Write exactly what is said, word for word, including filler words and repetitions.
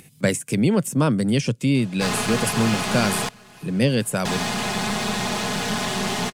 בהסכמים עצמם בין יש עתיד לסיעות השמאל מרכז, למרץ העבודה.